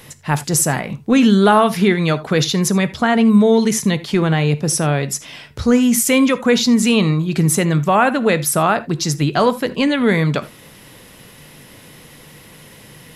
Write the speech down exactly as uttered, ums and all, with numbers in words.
have to say. We love hearing your questions and we're planning more listener Q and A episodes. Please send your questions in. You can send them via the website, which is the elephant in the room dot com.